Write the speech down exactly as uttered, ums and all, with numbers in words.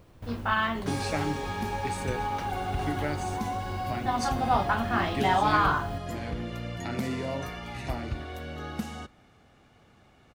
พี่ปั้นฉัน is a Kubas น้องทำกระเป๋าตังค์หายอีกแล้วอ่ะ